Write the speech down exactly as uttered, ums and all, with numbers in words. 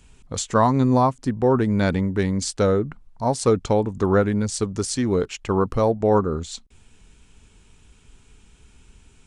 A strong and lofty boarding netting being stowed also told of the readiness of the Sea Witch to repel boarders.